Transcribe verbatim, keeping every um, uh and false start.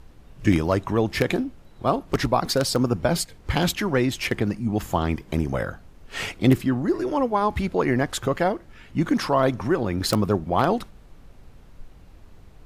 Do you like grilled chicken? Well, ButcherBox has some of the best pasture-raised chicken that you will find anywhere. And if you really want to wow people at your next cookout, you can try grilling some of their wild